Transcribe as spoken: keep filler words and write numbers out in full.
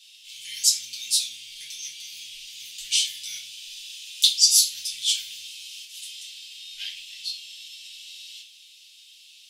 If you guys haven't done so, hit the like button. I would appreciate that. Subscribe to the channel. Thank you.